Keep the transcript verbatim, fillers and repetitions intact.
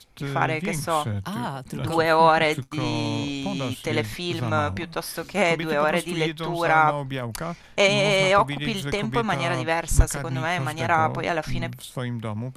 fare, che so, ah, due ore di telefilm piuttosto che due ore di lettura, e occupi il tempo in maniera diversa, secondo me, in maniera poi alla fine